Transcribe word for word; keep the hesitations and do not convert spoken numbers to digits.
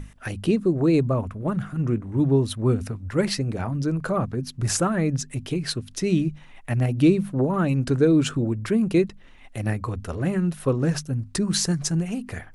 I gave away about one hundred rubles worth of dressing gowns and carpets, besides a case of tea, and I gave wine to those who would drink it, and I got the land for less than two cents an acre.